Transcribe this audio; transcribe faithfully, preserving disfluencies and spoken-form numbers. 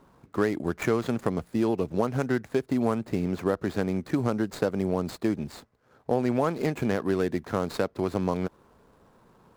Great were chosen from a field of one hundred fifty-one teams representing two hundred seventy-one students. Only one internet-related concept was among them.